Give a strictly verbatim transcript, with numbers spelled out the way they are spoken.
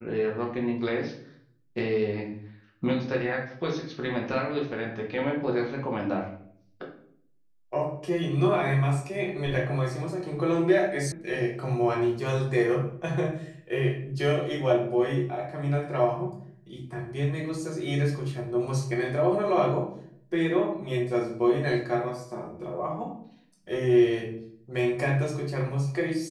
eh, rock en inglés. Eh, Me gustaría pues experimentar algo diferente. ¿Qué me podrías recomendar? Ok, no, además que, mira, como decimos aquí en Colombia, es eh, como anillo al dedo. Eh, yo igual voy a camino al trabajo y también me gusta ir escuchando música. En el trabajo no lo hago, pero mientras voy en el carro hasta el trabajo, eh, me encanta escuchar música y